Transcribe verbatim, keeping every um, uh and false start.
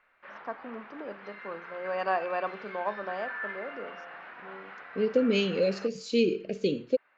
Ficar com muito medo depois, né. Eu era eu era muito nova na época, meu Deus. Hum. Eu também, eu acho que eu assisti, assim, foi